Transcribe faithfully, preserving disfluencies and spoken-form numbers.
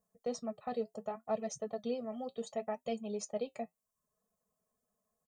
Et esmalt harjutada, arvestada kliimamuutustega, tehniliste rike